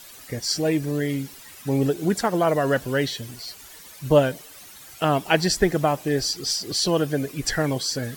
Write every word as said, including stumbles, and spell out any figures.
Okay, slavery. When we look, we talk a lot about reparations, but um, I just think about this sort of in the eternal sense.